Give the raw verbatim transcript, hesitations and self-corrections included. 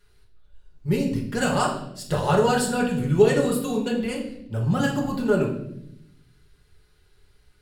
మీ దగ్గర star wars నాటి విలువైన వస్తువు ఉందంటే నమ్మలేకపోతున్నాను.